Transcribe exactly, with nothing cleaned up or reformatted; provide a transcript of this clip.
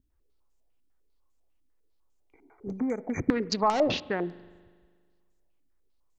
Сбер, ты что, издеваешься?